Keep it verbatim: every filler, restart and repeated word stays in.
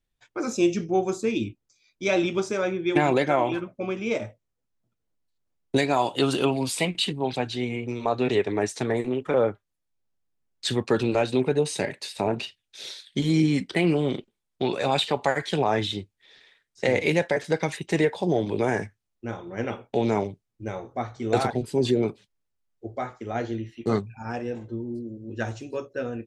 Mas assim, é de boa você ir. E ali você vai viver o Ah, Rio de legal. Janeiro como ele é. Legal. Eu, eu sempre tive vontade de ir em Madureira, mas também nunca tive oportunidade, nunca deu certo, sabe? E tem um, um- eu acho que é o Parque Lage. É, Sim. ele é perto da Cafeteria Colombo, não é? Não, não é não. Ou não? Não, o Parque Eu tô Lage, confundindo. o Parque Lage, ele fica Ah, na área do Jardim Botânico.